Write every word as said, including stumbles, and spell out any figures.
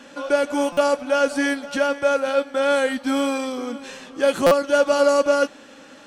بگو قبل از این کمبل میدون یه خورده برابر